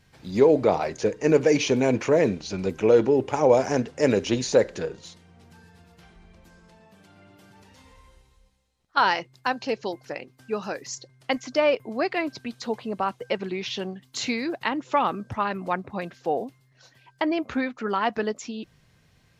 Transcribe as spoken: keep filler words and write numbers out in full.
your guide to innovation and trends in the global power and energy sectors. Hi, I'm Claire Falkveen, your host, and today we're going to be talking about the evolution to and from Prime one point four and the improved reliability,